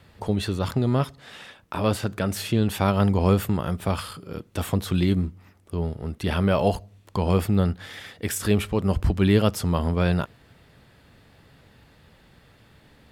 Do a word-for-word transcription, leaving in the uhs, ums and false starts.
komische Sachen gemacht. Aber es hat ganz vielen Fahrern geholfen, einfach äh, davon zu leben. So, und die haben ja auch geholfen, dann Extremsport noch populärer zu machen, weil